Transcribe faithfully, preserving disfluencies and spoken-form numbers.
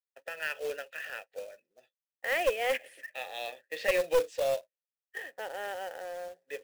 napangako ng kahapon. Ay, yes. Oo. Kasi siya yung bunso. Oo, oo, oo.